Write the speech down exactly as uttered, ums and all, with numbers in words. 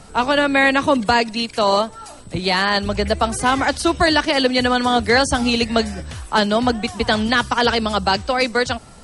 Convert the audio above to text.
Ako na meron akong bag dito. Ayan, maganda pang summer. At super laki. Alam niyo naman mga girls, ang hilig mag, ano, magbitbit ang napakalaki mga bag. Tory Burch, ang